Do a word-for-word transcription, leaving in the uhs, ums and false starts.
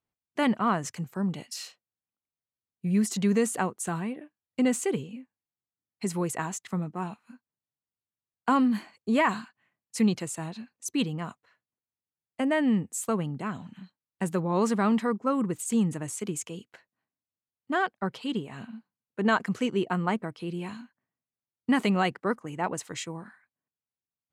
Then Oz confirmed it. You used to do this outside? In a city? His voice asked from above. Um, yeah, Sunita said, speeding up. And then slowing down, as the walls around her glowed with scenes of a cityscape. Not Arcadia, but not completely unlike Arcadia. Nothing like Berkeley, that was for sure.